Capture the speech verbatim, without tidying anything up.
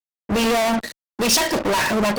vì vì xác thực lại và